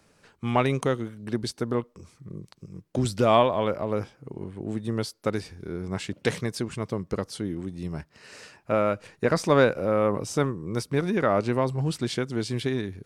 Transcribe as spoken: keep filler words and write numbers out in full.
malinko, jako kdybyste byl kus dál, ale, ale uvidíme, tady naši technici už na tom pracují, uvidíme. Jaroslave, jsem nesmírně rád, že vás mohu slyšet, věřím, že i